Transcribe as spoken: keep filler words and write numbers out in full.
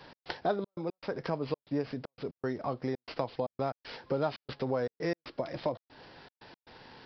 At the moment, when I take the covers off, yes, it does look pretty ugly and stuff like that, but that's just the way it is. But if I